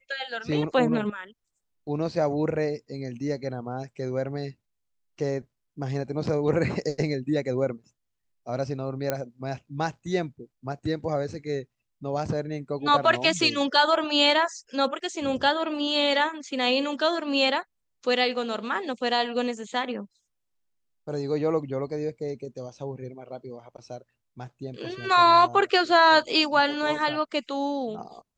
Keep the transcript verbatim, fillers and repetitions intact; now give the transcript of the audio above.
del Sí, dormir, un- pues uno, normal. uno se aburre en el día que nada más que duerme, que imagínate, uno se aburre en el día que duermes. Ahora si no durmieras más, más tiempo, más tiempos a veces que no vas a saber ni en qué No ocupar, no, porque si hombre. nunca durmieras, no porque si nunca durmiera, si nadie nunca durmiera, fuera algo normal, no fuera algo necesario. Pero digo yo, lo, yo lo que digo es que, que te vas a aburrir más rápido, vas a pasar más tiempo sin hacer No, nada, porque, o sea, igual no es algo cosa. que tú, No.